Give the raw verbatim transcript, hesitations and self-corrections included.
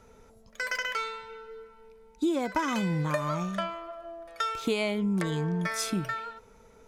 夜半来，天明去。